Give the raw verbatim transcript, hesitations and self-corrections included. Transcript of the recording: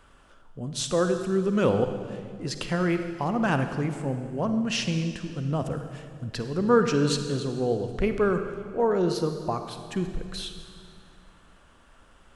Once started through the mill, is carried automatically from one machine to another until it emerges as a roll of paper or as a box of toothpicks.